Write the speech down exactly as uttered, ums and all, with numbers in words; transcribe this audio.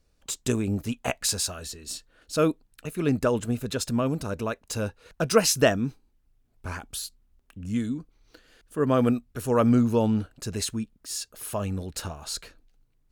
doing the exercises. So if you'll indulge me for just a moment, I'd like to address them, perhaps you, for a moment before I move on to this week's final task.